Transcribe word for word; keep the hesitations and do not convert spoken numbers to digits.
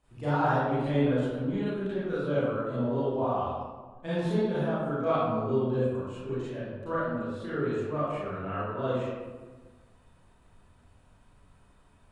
guy became as communicative as ever in a little while, and seemed to have forgotten the little difference which had threatened a serious rupture in our relation.